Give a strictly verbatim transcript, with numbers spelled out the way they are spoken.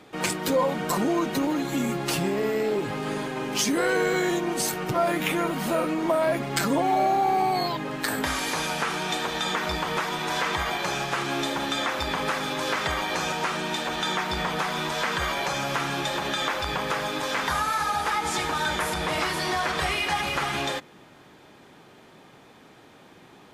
Kto gudu ike Jeans bigger than my cock. All that she wants is another baby.